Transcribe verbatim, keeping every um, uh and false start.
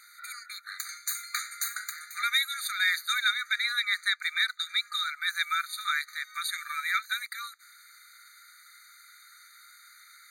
Hola amigos, les doy la bienvenida en este primer domingo del mes de marzo a este espacio radial dedicado